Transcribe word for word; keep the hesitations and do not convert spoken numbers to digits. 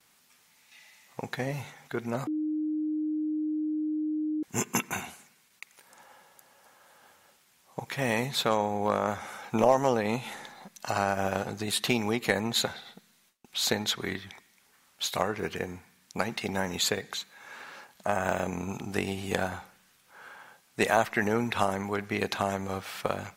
Okay, good enough. Okay, so uh, normally uh, these teen weekends, since we started in nineteen ninety-six, um, the uh, the afternoon time would be a time of uh,